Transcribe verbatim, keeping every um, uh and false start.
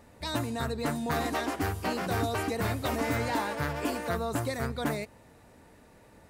Caminar bien buena y todos quieren con ella, y todos quieren con ella.